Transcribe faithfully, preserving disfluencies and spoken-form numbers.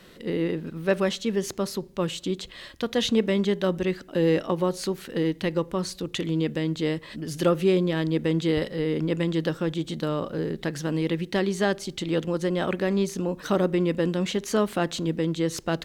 we właściwy sposób pościć, to też nie będzie dobrych owoców tego postu, czyli nie będzie zdrowienia, nie będzie, nie będzie dochodzić do tak zwanej rewitalizacji, czyli odmłodzenia organizmu. Choroby nie będą się cofać, nie będzie spadku